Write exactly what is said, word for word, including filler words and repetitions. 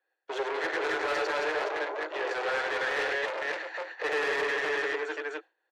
Pues yo creo que